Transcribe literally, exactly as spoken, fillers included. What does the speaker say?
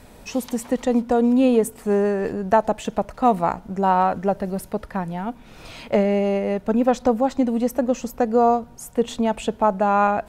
szósty styczeń to nie jest data przypadkowa dla, dla tego spotkania, ponieważ to właśnie dwudziestego szóstego stycznia przypada